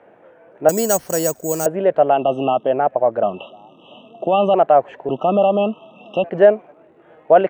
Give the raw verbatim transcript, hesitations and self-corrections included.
Na mimi nafurahia kuona zile talanta zinapena hapa kwa ground. Kwanza nataka kushukuru cameraman, TechGen, wale